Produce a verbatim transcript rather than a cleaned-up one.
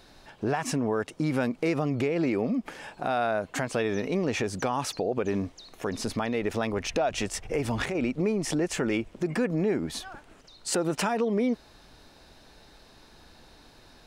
Latin word evangelium, uh, translated in English as gospel, but in, for instance, my native language Dutch, it's evangelie. It means literally the good news. So the title means